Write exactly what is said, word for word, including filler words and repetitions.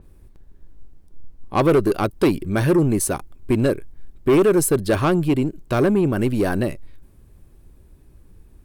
அவரது அத்தை மெஹர் உன் நிசா பின்னர் பேரரசர் ஜஹாங்கிரின் தலைமை மனைவியான.